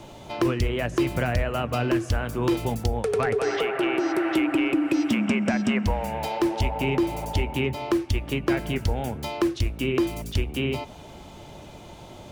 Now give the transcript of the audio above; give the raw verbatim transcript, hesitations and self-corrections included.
Olhei assim pra ela balançando o bumbum. Vai, tique, tique, tique, tá que bom. Tique, tique, tique, tá que bom. Tique, tique.